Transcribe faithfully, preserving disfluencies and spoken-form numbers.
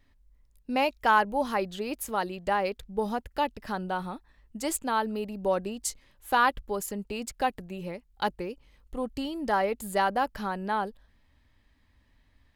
ਮੈਂ ਕਾਰਬੋਹਾਈਡਰੇਟਸ ਵਾਲੀ ਡਾਈਟ ਬਹੁਤ ਘੱਟ ਖਾਂਦਾ ਹਾਂ ਜਿਸ ਨਾਲ ਮੇਰੀ ਬੌਡੀ 'ਚ ਫੈਟ ਪਰਸੈਂਟੇਜ ਘੱਟਦੀ ਹੈ ਅਤੇ ਪ੍ਰੋਟੀਨ ਡਾਈਟ ਜ਼ਿਆਦਾ ਖਾਣ ਨਾਲ